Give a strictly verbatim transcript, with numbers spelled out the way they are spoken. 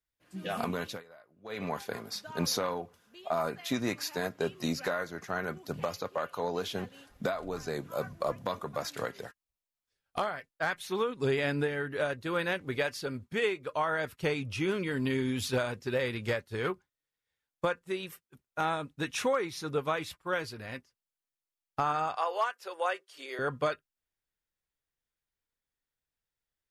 Yeah. I'm going to tell you that. Way more famous. And so uh, to the extent that these guys are trying to, to bust up our coalition, that was a, a, a bunker buster right there. All right. Absolutely. And they're uh, doing it. We got some big R F K Junior news uh, today to get to. But the uh, the choice of the vice president, uh, a lot to like here, but